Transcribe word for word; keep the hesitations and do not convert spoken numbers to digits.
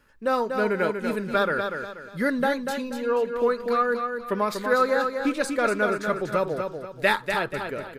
No, no, no, no, no, no even, even better. better. Your nineteen-year-old point guard from Australia, he just got another triple-double. That type of good.